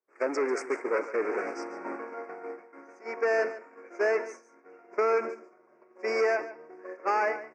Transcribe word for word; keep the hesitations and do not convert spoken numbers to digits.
Renzo, you speak about table tennis. Sieben, sechs, fünf, vier, drei.